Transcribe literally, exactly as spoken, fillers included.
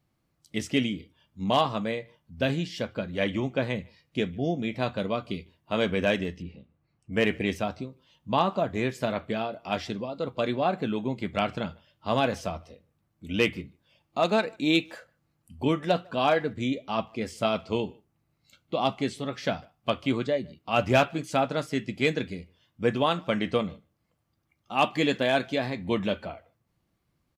इसके लिए मां हमें दही शक्कर या यूं कहें कि मुंह मीठा करवा के हमें विदाई देती है। मेरे प्रिय साथियों, मां का ढेर सारा प्यार, आशीर्वाद और परिवार के लोगों की प्रार्थना हमारे साथ है। लेकिन अगर एक गुड लक कार्ड भी आपके साथ हो तो आपकी सुरक्षा पक्की हो जाएगी। आध्यात्मिक साधना सिद्धि केंद्र के विद्वान पंडितों ने आपके लिए तैयार किया है गुड लक कार्ड।